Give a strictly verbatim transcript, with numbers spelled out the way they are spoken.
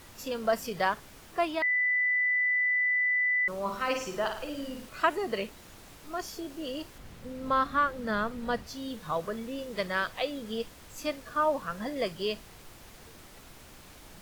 ꯁꯦꯝꯕꯁꯤꯗ ꯀꯌꯥ ꯍꯥꯏꯁꯤꯗ ꯑꯩ ꯊꯥꯖꯗ꯭ꯔꯦ꯫ ꯃꯁꯤꯗꯤ ꯃꯍꯥꯛꯅ ꯃꯆꯤ ꯐꯥꯎꯕ ꯂꯦꯡꯗꯅ ꯑꯩꯒꯤ ꯁꯦꯟꯈꯥꯎ ꯍꯥꯡꯍꯜꯂꯒꯦ